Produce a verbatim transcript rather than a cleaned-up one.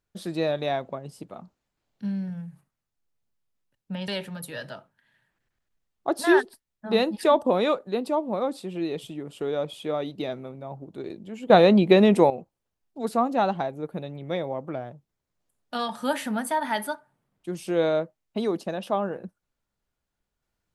世界的恋爱关系吧。嗯，没，我也这么觉得。啊，其那，实嗯，连你说，交朋友，连交朋友其实也是有时候要需要一点门当户对的，就是感觉你跟那种富商家的孩子，可能你们也玩不来，呃，和什么家的孩子？就是很有钱的商人。